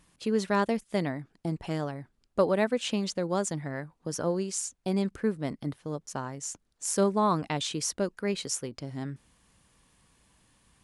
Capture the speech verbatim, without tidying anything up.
She was rather thinner and paler, but whatever change there was in her was always an improvement in Philip's eyes, so long as she spoke graciously to him.